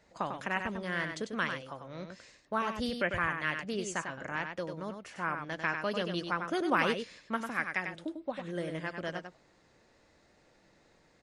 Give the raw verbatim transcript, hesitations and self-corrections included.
ของคณะทำงานชุดใหม่ของว่าที่ประธานาธิบดีสหรัฐโดนัลด์ทรัมป์นะคะก็ยังมีความเคลื่อนไหวมาฝากกันทุกวันเลยนะคะคุณรัตน์